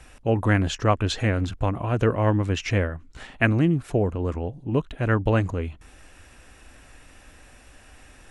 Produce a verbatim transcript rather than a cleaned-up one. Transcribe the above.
Old Grannis dropped his hands upon either arm of his chair, and leaning forward a little, looked at her blankly.